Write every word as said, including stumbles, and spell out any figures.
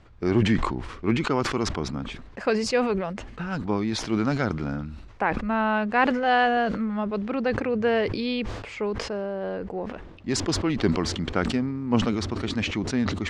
rudzików. Rudzika łatwo rozpoznać. Chodzi ci o wygląd? Tak, bo jest rudy na gardle. Tak, na gardle ma podbródek rudy i przód e, głowy. Jest pospolitym polskim ptakiem. Można go spotkać na ściółce, nie tylko